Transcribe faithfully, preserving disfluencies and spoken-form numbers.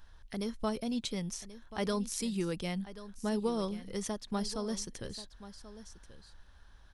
And if by any chance I don't see you again, my will is at my solicitor's.